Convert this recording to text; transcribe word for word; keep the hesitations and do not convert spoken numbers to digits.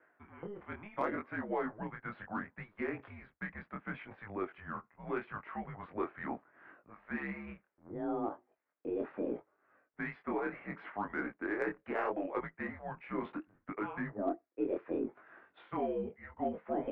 move the needle. I gotta tell you why I really disagree. The Yankees' biggest deficiency last year, last year truly was left field. They were awful. They still had Hicks for a minute. They had Gallo. I mean, they were just, they were awful. So you go from